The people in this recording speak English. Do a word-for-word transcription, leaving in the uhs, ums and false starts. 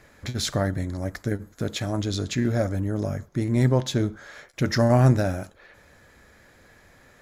describing, like the, the challenges that you have in your life, being able to, to draw on that